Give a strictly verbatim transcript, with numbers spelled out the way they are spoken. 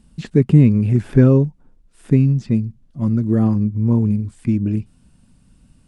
The king, he fell fainting on the ground, moaning feebly.